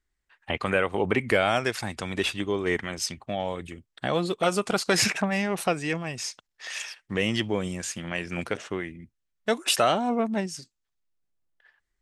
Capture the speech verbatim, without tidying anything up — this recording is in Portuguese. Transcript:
Aí quando era obrigado, eu falei, ah, então me deixa de goleiro, mas assim, com ódio. Aí os- as outras coisas também eu fazia, mas bem de boinha, assim, mas nunca fui. Eu gostava, mas